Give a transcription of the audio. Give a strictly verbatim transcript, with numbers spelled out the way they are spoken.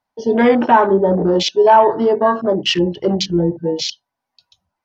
The known family members without the above-mentioned interlopers.